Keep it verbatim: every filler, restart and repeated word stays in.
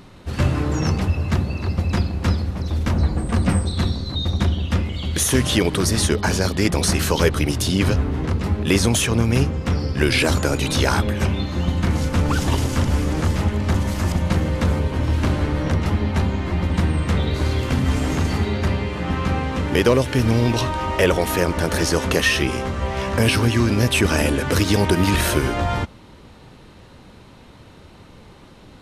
Ceux qui ont osé se hasarder dans ces forêts primitives les ont surnommés le jardin du diable. Mais dans leur pénombre, elles renferment un trésor caché, un joyau naturel brillant de mille feux.